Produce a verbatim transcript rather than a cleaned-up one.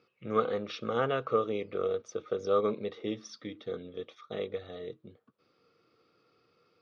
Nur ein schmaler Korridor zur Versorgung mit Hilfsgütern wird freigehalten.